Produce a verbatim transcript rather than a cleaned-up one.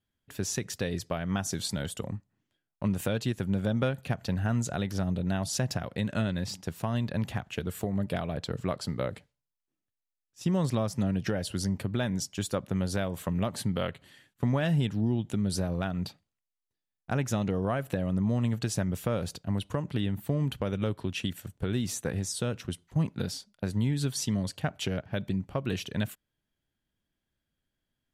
for six days by a massive snowstorm. On the thirtieth of November, Captain Hans Alexander now set out in earnest to find and capture the former Gauleiter of Luxembourg. Simon's last known address was in Koblenz, just up the Moselle from Luxembourg, from where he had ruled the Moselle land. Alexander arrived there on the morning of December first and was promptly informed by the local chief of police that his search was pointless, as news of Simon's capture had been published in a